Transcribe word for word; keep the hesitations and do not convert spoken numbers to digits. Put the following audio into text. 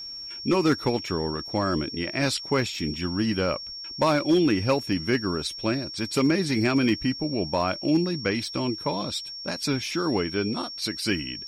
Know their cultural requirement. You ask questions, you read up. Buy only healthy, vigorous plants. It's amazing how many people will buy only based on cost. That's a sure way to not succeed.